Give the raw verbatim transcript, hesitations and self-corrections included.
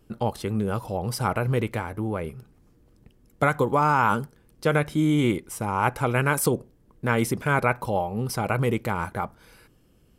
ออกเฉียงเหนือของสหรัฐอเมริกาด้วยปรากฏว่าเจ้าหน้าที่สาธารณสุขในสิบห้ารัฐของสหรัฐอเมริกาครับ